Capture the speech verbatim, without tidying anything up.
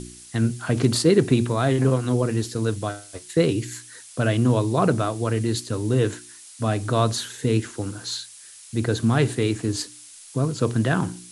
And I could say to people, I don't know what it is to live by faith, but I know a lot about what it is to live by God's faithfulness, because my faith is, well, it's up and down.